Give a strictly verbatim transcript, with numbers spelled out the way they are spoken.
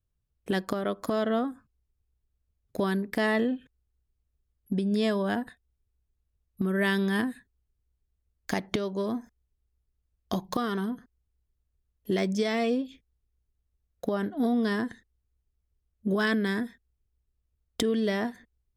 lakotokoto, kwon kal, binyewa, muranga, katogo, okono, lajai, kwon unga, gwana, tula.